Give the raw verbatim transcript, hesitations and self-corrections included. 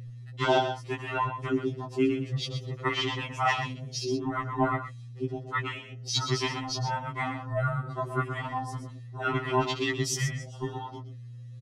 Standing up, people feeling depression, anxiety, you see around the world, people bringing services all about, comfort, all the college campuses,